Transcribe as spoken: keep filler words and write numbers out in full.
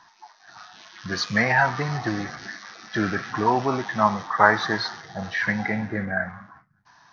This may have been due to the global economic crisis and shrinking demand.